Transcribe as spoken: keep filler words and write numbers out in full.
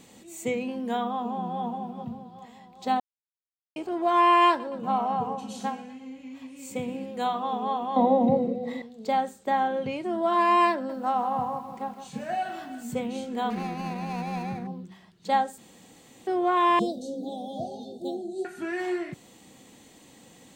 Sing on, just a while longer. Sing on, just a little while longer. Sing on, just a while longer.